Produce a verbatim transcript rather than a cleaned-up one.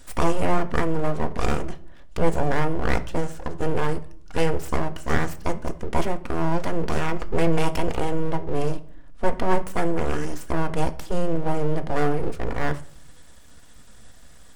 Stay here upon the riverbed. Through the long reaches of the night, I am so exhausted that the bitter cold and damp may make an end of me, for toward sunrise there will be a keen wind blowing from earth.